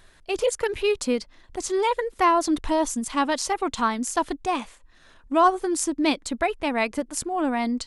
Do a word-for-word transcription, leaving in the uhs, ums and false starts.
It is computed that eleven thousand persons have at several times suffered death, rather than submit to break their eggs at the smaller end.